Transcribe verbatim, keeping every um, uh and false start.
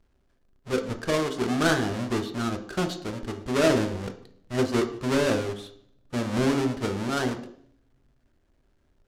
But because the mind is not accustomed to dwelling in it as it dwells from morning till night,